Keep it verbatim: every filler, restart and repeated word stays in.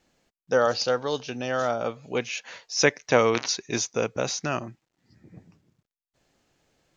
There are several genera of which Scytodes is the best known.